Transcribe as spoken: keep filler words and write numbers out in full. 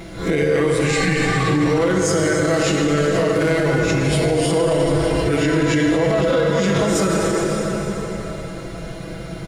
Roześpiliśmy Trójgorce, naszym partnerom, czyli sponsorom będziemy dziękować.